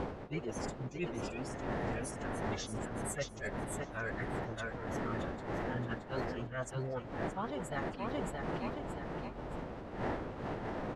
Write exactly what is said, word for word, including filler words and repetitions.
biggest contributors to gas emissions in the sector are agriculture and adultery has warned. What exactly? What exactly? What exactly?